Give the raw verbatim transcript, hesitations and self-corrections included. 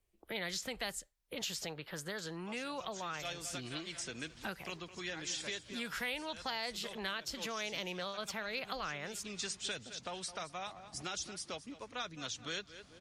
you know, I just think that's interesting because there's a new alliance. Mm-hmm. Okay. Ukraine will pledge not to join any military alliance.